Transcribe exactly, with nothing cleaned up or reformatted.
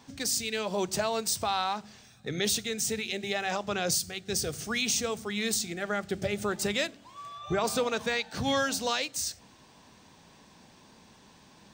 Casino, Hotel and Spa in Michigan City, Indiana, helping us make this a free show for you so you never have to pay for a ticket. We also want to thank Coors Light,